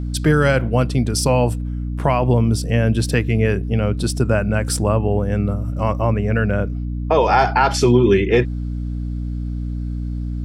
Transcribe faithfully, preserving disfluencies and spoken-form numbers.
Spearad wanting to solve problems and just taking it, you know, just to that next level in uh, on, on the internet. Oh, a- absolutely. It